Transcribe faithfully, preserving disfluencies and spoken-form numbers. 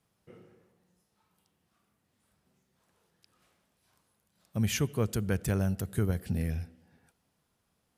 Ami sokkal többet jelent a köveknél.